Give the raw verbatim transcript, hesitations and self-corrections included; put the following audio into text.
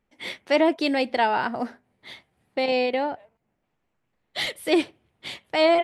pero aquí no hay trabajo. Pero, sí,